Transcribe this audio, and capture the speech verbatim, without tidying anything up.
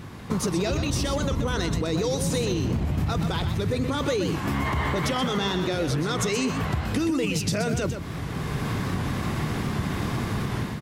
To the only show on the planet where you'll see a backflipping puppy, Pajama Man goes nutty, Ghoulies turn to